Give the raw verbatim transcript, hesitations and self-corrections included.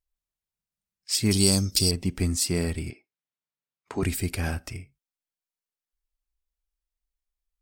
si riempie di pensieri purificati.